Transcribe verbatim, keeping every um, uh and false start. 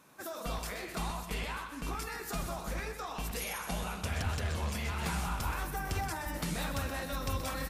Esos ojitos, tía, con esos ojitos, tía, jodan tela de comida, la babasta ya, me vuelve loco con el...